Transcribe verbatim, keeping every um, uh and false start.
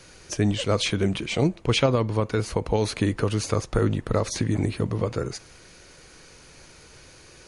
niż lat siedemdziesiąt. Posiada obywatelstwo polskie i korzysta z pełni praw cywilnych i obywatelskich.